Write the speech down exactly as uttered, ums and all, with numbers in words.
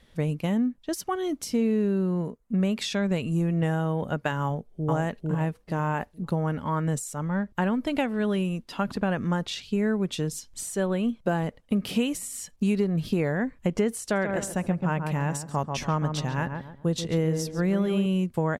Reagan, just wanted to make sure that you know about what oh, I've got going on this summer. I don't think I've really talked about it much here, which is silly, but in case you didn't hear, I did start, start a, second a second podcast, podcast called, called Trauma, Trauma Chat, Chat, which, which is really for